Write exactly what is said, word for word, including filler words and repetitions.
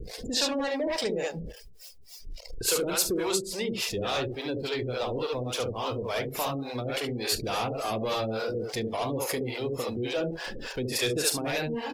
Das ist schon mal in Mechlingen. So ganz bewusst nicht. Ja, ich bin natürlich bei der Autobahn vorbeigefahren, in Mechlingen ist klar, aber den Bahnhof kenne ich nur von Bildern. Wenn Sie das jetzt meinen,